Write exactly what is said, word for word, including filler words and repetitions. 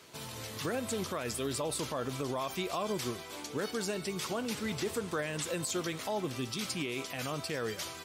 Brampton Chrysler is also part of the Roffey Auto Group, representing twenty-three different brands and serving all of the G T A and Ontario.